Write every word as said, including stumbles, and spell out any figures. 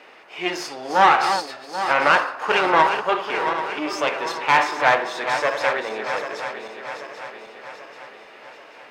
his lust, and I'm not putting him off the hook here, he's like this passive guy that just accepts everything, he's like this